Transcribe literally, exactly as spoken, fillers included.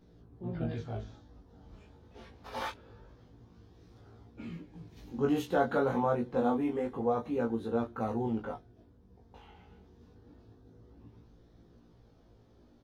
गुज़िश्ता कल हमारी तरावी में एक वाक़िया गुजरा कारून का।